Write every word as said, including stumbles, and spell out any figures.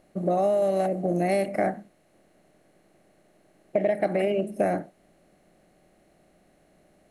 bola, boneca, quebra-cabeça.